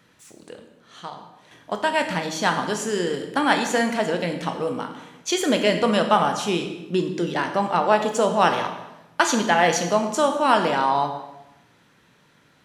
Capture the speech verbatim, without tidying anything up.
服的。好，我大概谈一下哈，就是当然医生开始会跟你讨论嘛，其实每个人都没有办法去面对啦，讲啊我要去做化疗，啊是不是大家会想讲做化疗？